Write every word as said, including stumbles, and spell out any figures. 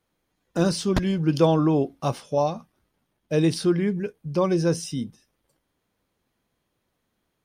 Insoluble dans l'eau à froid, elle est soluble dans les acides.